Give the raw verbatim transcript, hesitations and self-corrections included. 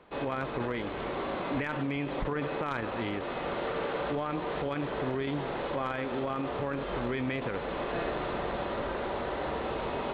one three. That means print size is one point three by one point three meters.